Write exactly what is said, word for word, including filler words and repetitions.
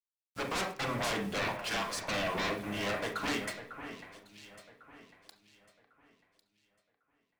The black and white dog jumps by a road near a creek.